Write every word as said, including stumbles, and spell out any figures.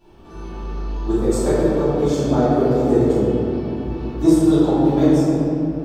with expected completion by twenty thirty-two. This will complement